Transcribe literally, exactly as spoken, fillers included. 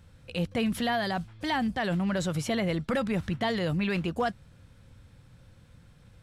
está inflada la planta, los números oficiales del propio hospital de dos mil veinticuatro